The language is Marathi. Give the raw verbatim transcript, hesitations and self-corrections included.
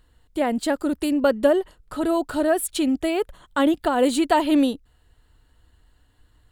त्यांच्या कृतींबद्दल खरोखरच चिंतेत आणि काळजीत आहे मी.